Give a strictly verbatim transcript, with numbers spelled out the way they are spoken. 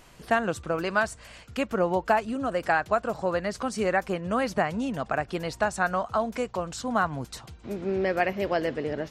los problemas que provoca y uno de cada cuatro jóvenes considera que no es dañino para quien está sano, aunque consuma mucho. Me parece igual de peligroso.